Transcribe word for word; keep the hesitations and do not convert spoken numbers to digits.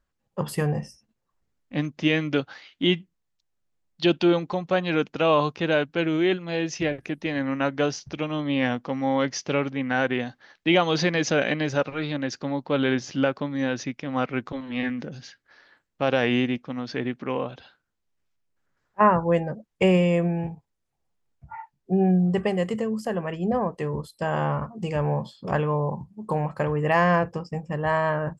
opciones. Entiendo. Y yo tuve un compañero de trabajo que era de Perú y él me decía que tienen una gastronomía como extraordinaria. Digamos, en esa, en esas regiones, como cuál es la comida así que más recomiendas para ir y conocer y probar. Ah, bueno. em, mm, depende, ¿a ti te gusta lo marino o te gusta, digamos, algo con más carbohidratos, ensaladas?